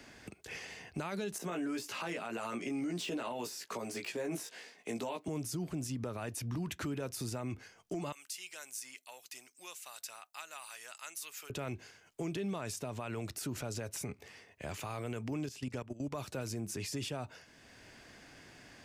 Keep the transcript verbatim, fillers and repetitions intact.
Nagelsmann löst High-Alarm in München aus. Konsequenz: In Dortmund suchen sie bereits Blutköder zusammen, um am Tegernsee auch den Urvater aller Haie anzufüttern und in Meisterwallung zu versetzen. Erfahrene Bundesliga-Beobachter sind sich sicher,